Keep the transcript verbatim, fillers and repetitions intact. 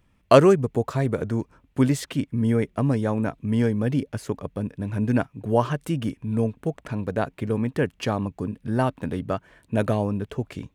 ꯑꯔꯣꯏꯕ ꯄꯣꯛꯈꯥꯏꯕ ꯑꯗꯨ ꯄꯨꯂꯤꯁꯀꯤ ꯃꯤꯑꯣꯏ ꯑꯃ ꯌꯥꯎꯅ ꯃꯤꯑꯣꯏ ꯃꯔꯤ ꯑꯁꯣꯛ ꯑꯄꯟ ꯅꯪꯍꯟꯗꯨꯅ ꯒꯨꯋꯥꯍꯥꯇꯤꯒꯤ ꯅꯣꯡꯄꯣꯛ ꯊꯪꯕꯗ ꯀꯤꯂꯣꯃꯤꯇꯔ ꯆꯥꯝꯃ ꯀꯨꯟ ꯂꯥꯞꯅ ꯂꯩꯕ ꯅꯥꯒꯥꯎꯟꯗ ꯊꯣꯛꯈꯤ꯫